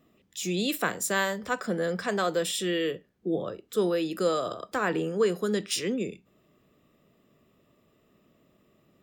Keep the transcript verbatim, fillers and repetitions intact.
举一反三，他可能看到的是我作为一个大龄未婚的直女。